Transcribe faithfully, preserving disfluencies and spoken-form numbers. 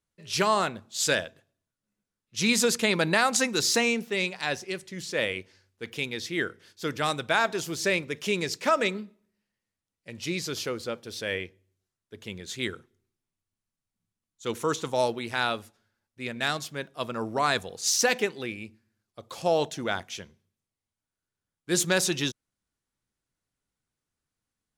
John said. Jesus came announcing the same thing as if to say, the king is here. So John the Baptist was saying, the king is coming, and Jesus shows up to say, the king is here. So first of all, we have the announcement of an arrival. Secondly, a call to action. This message is